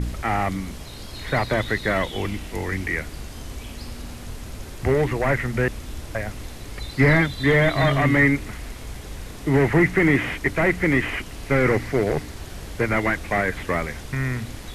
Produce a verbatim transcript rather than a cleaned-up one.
um, South Africa or, or India. Balls away from being there. Yeah, yeah, mm. I, I mean, well, if we finish, if they finish third or fourth, then they won't play Australia. Mm.